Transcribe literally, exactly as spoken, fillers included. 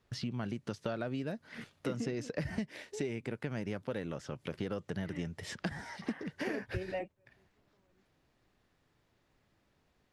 así malitos toda la vida. Entonces, sí, creo que me iría por el oso. Prefiero tener dientes.